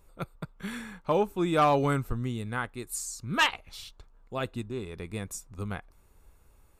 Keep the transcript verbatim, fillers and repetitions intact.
Hopefully y'all win for me and not get smashed like you did against the Mets.